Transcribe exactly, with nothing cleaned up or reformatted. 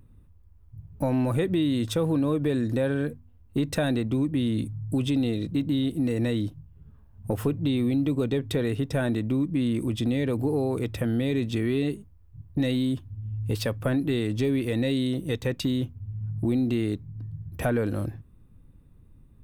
on mo heɓi cehu Nobel nder hitande duuɓi ujinere ɗiɗi e nayi o fuɗɗi windugo deftere hitande duuɓi ujinere go'o e tammere jewe nayi e cappanɗe jowi e nayi e tati winde talol non.